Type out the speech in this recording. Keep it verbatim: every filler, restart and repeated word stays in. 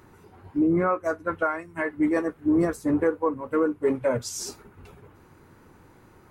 New York at the time had become a premier center for notable painters.